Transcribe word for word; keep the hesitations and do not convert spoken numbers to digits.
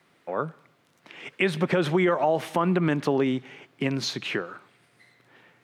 is because we are all fundamentally insecure.